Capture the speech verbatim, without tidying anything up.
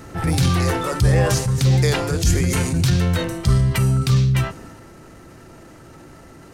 Be in the nest, in the tree.